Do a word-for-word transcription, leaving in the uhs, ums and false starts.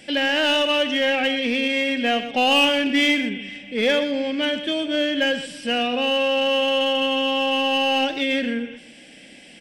على رجعه لقادر يوم تبلى السرائر